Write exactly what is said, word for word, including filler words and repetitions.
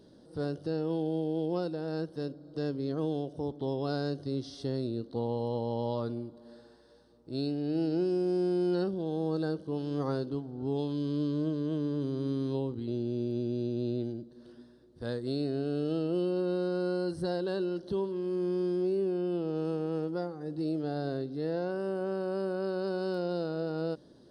ولا تتبعوا خطوات الشيطان إنه لكم عدو مبين فإن زللتم من بعد ما جاء